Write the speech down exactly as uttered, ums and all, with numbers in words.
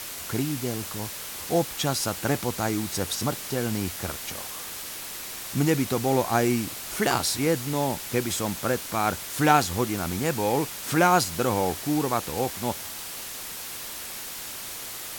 krídelko, občas sa trepotajúce v smrteľných krčoch. Mne by to bolo aj fľas jedno, keby som pred pár fľas hodinami nebol, fľas drhol kúrva to okno